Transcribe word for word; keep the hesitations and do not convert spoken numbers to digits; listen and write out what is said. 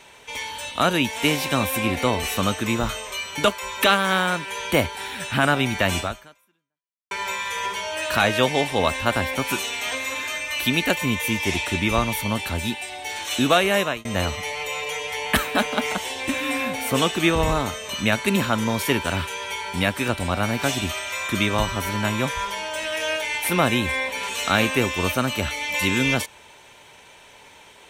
ある一定時間を過ぎると、その首はドッカーンって花火みたいに爆発する。解除方法はただ一つ。君たちについてる首輪のその鍵、奪い合えばいいんだよ。その首輪は脈に反応してるから、脈が止まらない限り首輪は外れないよ。つまり相手を殺さなきゃ自分が